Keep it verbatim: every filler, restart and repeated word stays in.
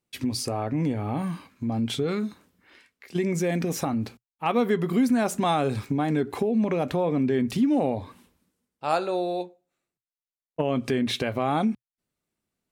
Ich muss sagen, ja, manche klingen sehr interessant. Aber wir begrüßen erstmal meine Co-Moderatorin, den Timo. Hallo. Und den Stefan.